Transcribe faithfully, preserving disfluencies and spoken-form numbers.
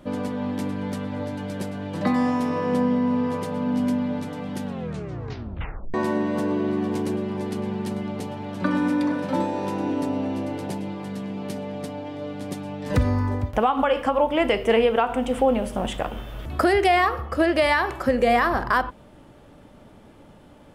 तमाम बड़ी खबरों के लिए देखते रहिए विराट चौबीस न्यूज़। नमस्कार। खुल गया खुल गया खुल गया आप